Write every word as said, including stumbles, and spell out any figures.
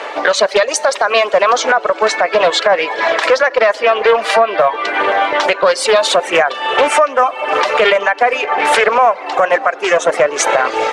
Los socialistas también tenemos una propuesta aquí en Euskadi, que es la creación de un fondo de cohesión social. Un fondo que el Lehendakari firmó con el Partido Socialista.